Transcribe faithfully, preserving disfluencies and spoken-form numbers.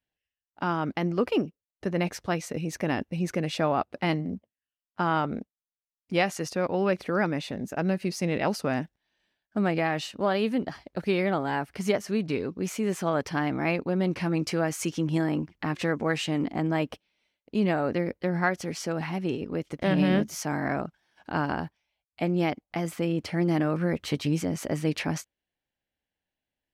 um, and looking for the next place that he's gonna he's gonna show up. And um, yeah, sister, all the way through our missions. I don't know if you've seen it elsewhere. Oh my gosh. Well, even, okay, you're going to laugh because yes, we do. We see this all the time, right? Women coming to us seeking healing after abortion, and like, you know, their their hearts are so heavy with the pain, mm-hmm. with the sorrow. Uh, and yet as they turn that over to Jesus, as they trust